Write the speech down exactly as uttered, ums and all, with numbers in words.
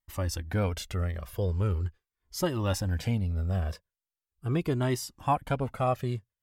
sacrifice a goat during a full moon, slightly less entertaining than that. I make a nice hot cup of coffee,